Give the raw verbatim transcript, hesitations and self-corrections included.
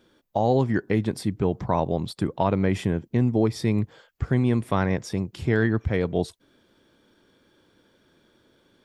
all of your agency bill problems through automation of invoicing, premium financing, carrier payables,